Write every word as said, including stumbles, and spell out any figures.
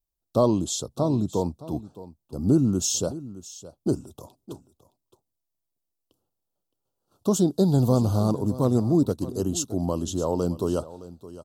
Tallissa tallitonttu ja myllyssä myllytonttu. Tosin ennen vanhaan oli paljon muitakin eriskummallisia olentoja,